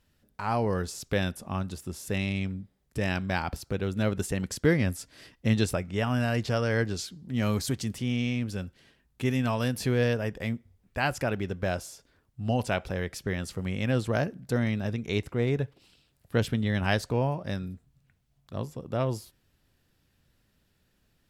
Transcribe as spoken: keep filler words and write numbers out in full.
hours spent on just the same damn maps, but it was never the same experience, and just like yelling at each other, just, you know, switching teams and getting all into it. I think that's got to be the best multiplayer experience for me. And it was right during, I think, eighth grade, freshman year in high school, and that was that was